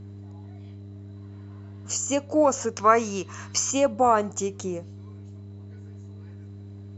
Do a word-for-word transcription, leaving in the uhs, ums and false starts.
все косы твои все бантики